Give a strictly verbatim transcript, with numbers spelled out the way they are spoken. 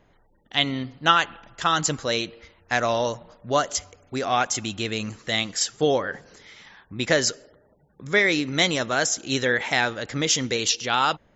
and not contemplate at all what we ought to be giving thanks for. Because very many of us either have a commission-based job